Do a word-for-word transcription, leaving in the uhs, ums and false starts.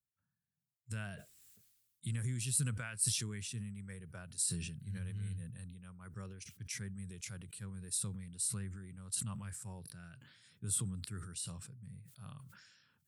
that, you know, he was just in a bad situation and he made a bad decision. You know mm-hmm. what I mean? And, and, you know, my brothers betrayed me. They tried to kill me. They sold me into slavery. You know, it's not my fault that this woman threw herself at me. Um,